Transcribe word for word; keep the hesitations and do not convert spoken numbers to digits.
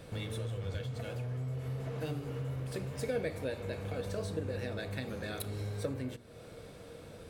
leave source organisations go through. Um, to, to go back to that, that post, tell us a bit about how that came about. Some things.